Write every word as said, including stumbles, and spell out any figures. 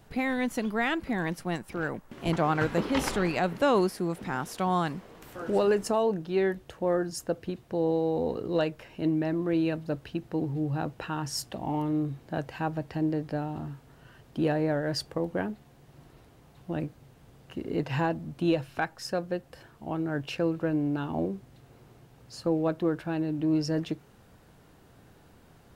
parents and grandparents went through and honor the history of those who have passed on. Well, it's all geared towards the people, like in memory of the people who have passed on that have attended uh, the I R S program. Like, it had the effects of it on our children now. So what we're trying to do is educate